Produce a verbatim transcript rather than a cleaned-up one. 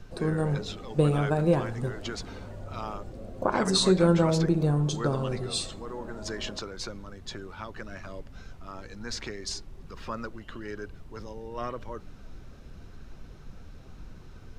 bem avaliada, quase chegando a um bilhão de dólares.